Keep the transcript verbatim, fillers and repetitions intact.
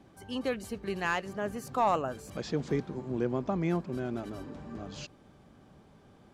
interdisciplinares nas escolas. Vai ser feito um levantamento, né, na, na, nas